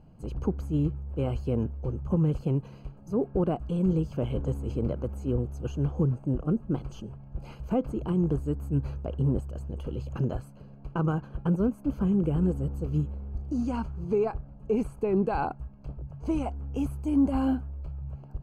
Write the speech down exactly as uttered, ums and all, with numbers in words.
sich Pupsi, Bärchen und Pummelchen. So oder ähnlich verhält es sich in der Beziehung zwischen Hunden und Menschen. Falls sie einen besitzen, bei ihnen ist das natürlich anders. Aber ansonsten fallen gerne Sätze wie: Ja, wer ist denn da? Wer ist denn da?